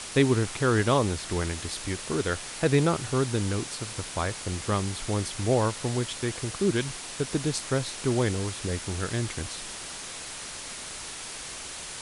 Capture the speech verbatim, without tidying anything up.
They would have carried on this duenna dispute further, had they not heard the notes of the fife and drums once more, from which they concluded that the distressed duenna was making her entrance.